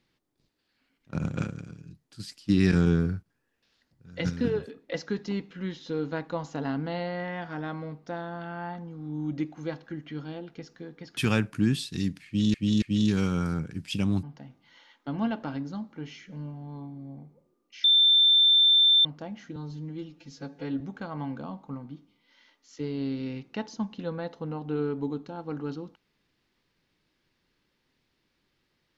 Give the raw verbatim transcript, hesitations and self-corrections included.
Euh, tout ce qui est euh, Est-ce euh, que est-ce que t'es plus euh, vacances à la mer, à la montagne ou découverte culturelle? Qu'est-ce que qu'est-ce que tu Turel plus, et puis, puis, puis, euh, et puis la montagne. montagne? Ben moi là par exemple, je suis en, je suis en montagne, je suis dans une ville qui s'appelle Bucaramanga en Colombie. C'est quatre cents kilomètres au nord de Bogota à vol d'oiseau.